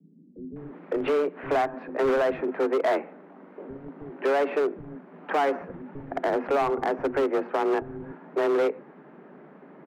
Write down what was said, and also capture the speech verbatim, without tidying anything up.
G flat in relation to the A. Duration twice as long as the previous one, namely